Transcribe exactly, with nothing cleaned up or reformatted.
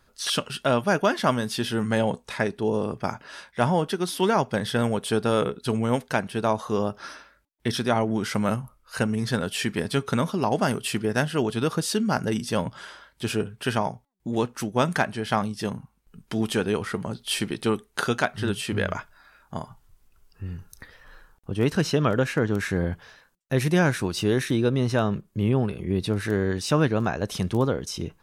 呃，外观上面其实没有太多吧。然后这个塑料本身，我觉得就没有感觉到和 H D R 五 什么很明显的区别，就可能和老版有区别，但是我觉得和新版的已经就是至少我主观感觉上已经不觉得有什么区别，就是可感知的区别吧。啊，嗯，我觉得特邪门的事就是 H D R 十五 其实是一个面向民用领域，就是消费者买了挺多的耳机，